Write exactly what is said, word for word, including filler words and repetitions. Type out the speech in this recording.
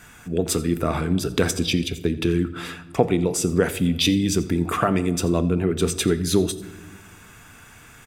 want to leave their homes, are destitute if they do. Probably lots of refugees have been cramming into London who are just too exhausted